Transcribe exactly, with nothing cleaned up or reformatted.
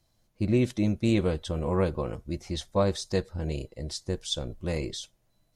He lived in Beaverton, Oregon with his wife Stephanie and stepson Blaze.